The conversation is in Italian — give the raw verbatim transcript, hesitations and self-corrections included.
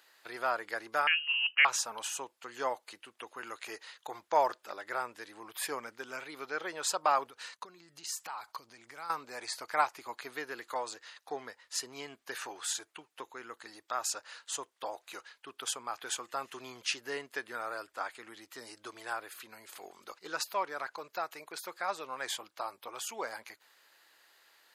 arrivare Garibaldi, passano sotto gli occhi tutto quello che comporta la grande rivoluzione dell'arrivo del regno Sabaud, con il distacco del grande aristocratico che vede le cose come se niente fosse, tutto quello che gli passa sott'occhio, tutto sommato è soltanto un incidente di una realtà che lui ritiene di dominare fino in fondo. E la storia raccontata in questo caso non è soltanto la sua, è anche